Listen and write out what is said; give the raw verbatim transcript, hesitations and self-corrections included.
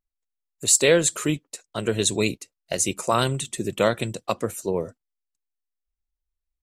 The stairs creaked under his weight as he climbed to the darkened upper floor.